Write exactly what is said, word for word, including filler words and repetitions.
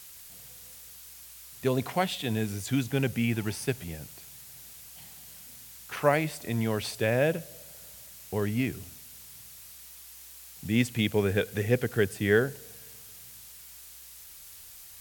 The only question is, is who's going to be the recipient? Christ in your stead or you? These people, the, the hypocrites here,